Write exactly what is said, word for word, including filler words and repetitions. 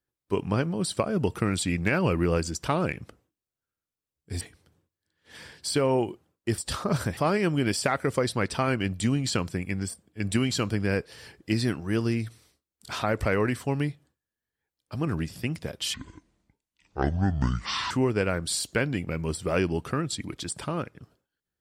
But my most valuable currency now, I realize, is time. So if time, if I am going to sacrifice my time in doing something in this, in doing something that isn't really high priority for me, I'm going to rethink that shit. I'm going to make sure that I'm spending my most valuable currency, which is time.